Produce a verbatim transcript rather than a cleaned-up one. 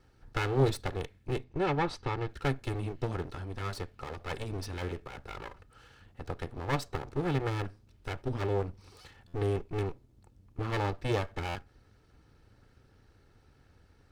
tai muista, niin, niin nämä vastaa nyt kaikkiin niihin pohdintoihin, mitä asiakkaalla tai ihmisellä ylipäätään on. Että okei, kun mä vastaan puhelimeen tai puheluun, niin, niin mä haluan tietää,